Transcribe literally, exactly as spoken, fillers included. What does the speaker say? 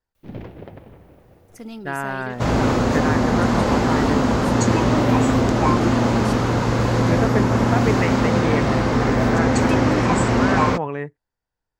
선생님ได้미사일을จะได้ก็ต้องขอความหมายเลยแล้วถ้าเป็นถ้าเป็นในในเกมเนี่ยถ้าห่วงเลย